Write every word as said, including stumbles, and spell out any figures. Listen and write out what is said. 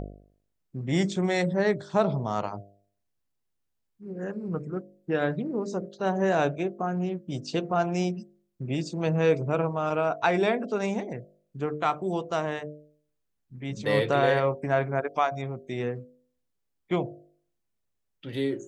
बीच में है घर हमारा। यार मतलब क्या ही हो सकता है, आगे पानी पीछे पानी, बीच में है घर हमारा। आइलैंड तो नहीं है, जो टापू होता है, बीच में देख होता ले, है और किनारे किनारे पानी होती है। क्यों? तुझे